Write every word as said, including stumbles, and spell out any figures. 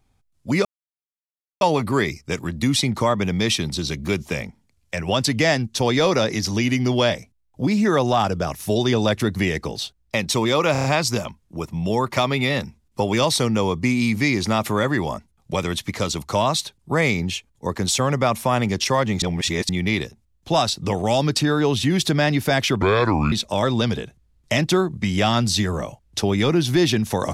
We all agree that reducing carbon emissions is a good thing. And once again, Toyota is leading the way. We hear a lot about fully electric vehicles, and Toyota has them, with more coming in. But we also know a B E V is not for everyone, whether it's because of cost, range, or concern about finding a charging machine you need it. Plus, the raw materials used to manufacture batteries are limited. Enter Beyond Zero, Toyota's vision for a